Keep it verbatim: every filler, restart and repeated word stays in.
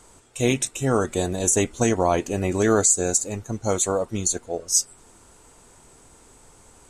Kate Kerrigan is a playwright and a lyricist and composer of musicals.